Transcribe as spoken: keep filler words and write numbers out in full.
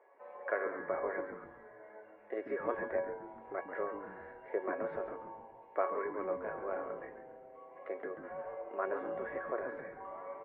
কাৰণ পাহৰাটো এই যি হ'লহেঁতেন মাত্ৰ সেই মানুহজনক পাহৰিব লগা হোৱা হ'লে, কিন্তু মানুহজনটো শেষত আছে।